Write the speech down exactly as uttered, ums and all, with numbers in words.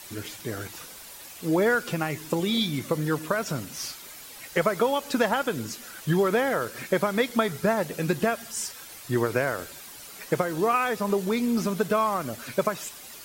your spirit. Where can I flee from your presence? If I go up to the heavens, you are there. If I make my bed in the depths, you are there. If I rise on the wings of the dawn, if I